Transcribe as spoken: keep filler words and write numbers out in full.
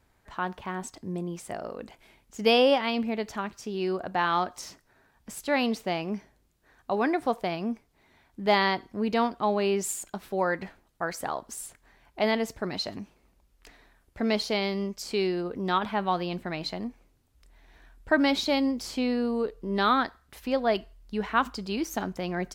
podcast minisode. Today, I am here to talk to you about a strange thing, a wonderful thing that we don't always afford ourselves, and that is permission. Permission to not have all the information. Permission to not feel like you have to do something or